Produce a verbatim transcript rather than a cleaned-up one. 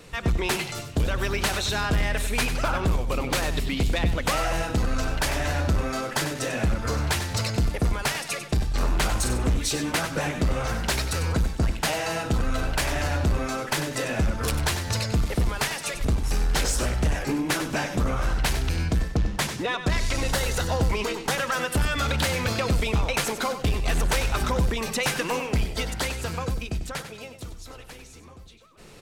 Me, would I really have a shot at a feat? I don't know, but I'm glad to be back like Abra, abracadabra. And for my last trick, I'm about to reach in my back, bruh. Like Abra, abracadabra. And for my last trick, just like that, and I'm back, bruh. Now back in the days of old me, right around the time I became a dope fiend, ate some cocaine as a way of coping, taste the movie, get the case of O E, turned me into